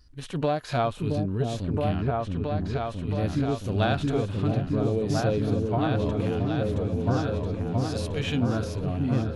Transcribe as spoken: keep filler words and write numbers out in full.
Mister Black's house was in Richland County. Mister Black's house was as he was the last to have hunted runaway slaves in Farmville County. Suspicion rested on him.